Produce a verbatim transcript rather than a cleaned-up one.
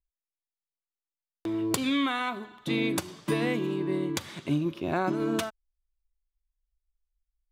In my hoop-dee-hoop, baby, ain't got a lot.